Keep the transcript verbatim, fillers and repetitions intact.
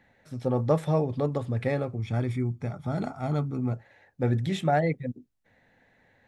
تنضفها وتنضف مكانك ومش عارف ايه وبتاع، فلا انا ب... ما ما بتجيش معايا كده.